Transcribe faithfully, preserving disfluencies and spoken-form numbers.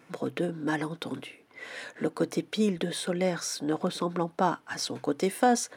de malentendu. Le côté pile de Solers ne ressemblant pas à son côté face,